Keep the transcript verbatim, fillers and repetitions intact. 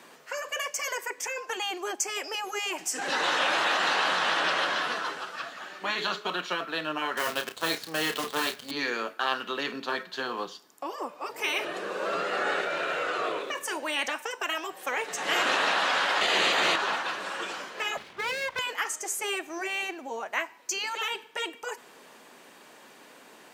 How can I tell if a trampoline will take me weight? We just put a trampoline in our garden. If it takes me, it'll take you, and it'll even take the two of us. Oh, OK. That's a weird offer, but I'm up for it. Um, now, when you're being asked to save rainwater, do you like big butts?